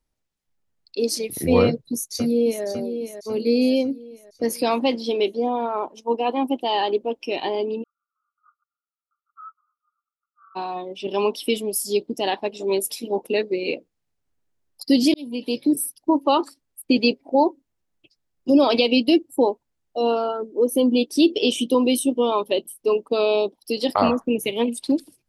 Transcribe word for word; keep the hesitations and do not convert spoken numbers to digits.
Et j'ai fait Ouais. tout ce qui est euh, volley. Parce que, en fait, j'aimais bien. Je regardais, en fait, à, à l'époque, un anime. Euh, j'ai vraiment kiffé. Je me suis dit, écoute, à la fac, je vais m'inscrire au club. Et pour te dire, ils étaient tous trop forts. C'était des pros. Non, non, il y avait deux pros euh, au sein de l'équipe et je suis tombée sur eux, en fait. Donc, euh, pour te dire que moi, Ah, je connaissais rien du tout.